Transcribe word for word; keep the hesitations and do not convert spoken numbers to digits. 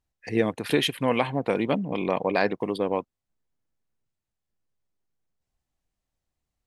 هي ما بتفرقش في نوع اللحمه تقريبا، ولا ولا عادي كله زي بعض؟